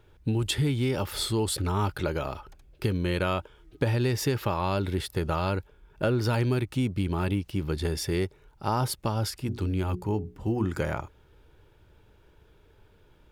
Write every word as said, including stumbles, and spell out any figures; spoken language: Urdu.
مجھے یہ افسوسناک لگا کہ میرا پہلے سے فعال رشتہ دار الزائمر کی بیماری کی وجہ سے آس پاس کی دنیا کو بھول گیا۔